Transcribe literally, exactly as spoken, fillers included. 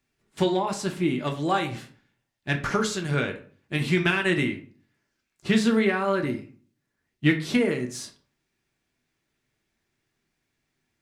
philosophy of life and personhood and humanity. Here's the reality. Your kids